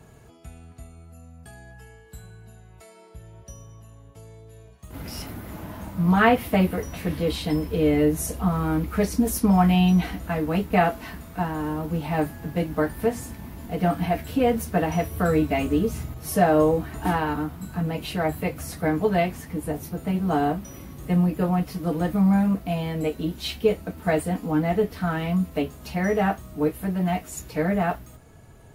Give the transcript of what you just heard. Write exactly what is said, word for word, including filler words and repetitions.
My favorite tradition is on Christmas morning, I wake up, uh, we have a big breakfast. I don't have kids, but I have furry babies. So uh, I make sure I fix scrambled eggs because that's what they love. Then we go into the living room and they each get a present one at a time. They tear it up, wait for the next, tear it up.